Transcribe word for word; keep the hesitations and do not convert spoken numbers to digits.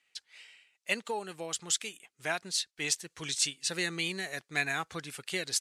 Angående vores måske verdens bedste politi, så vil jeg mene, at man er på de forkerte